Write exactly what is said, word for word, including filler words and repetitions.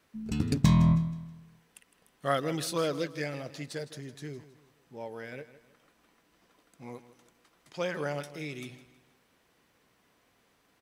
All right, let me slow that lick down, and I'll teach that to you too while we're at it. We'll play it around eighty.